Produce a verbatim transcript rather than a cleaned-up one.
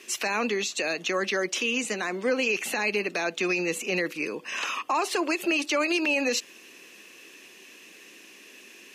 founders, uh, George Ortiz, and I'm really excited about doing this interview. Also with me, joining me in this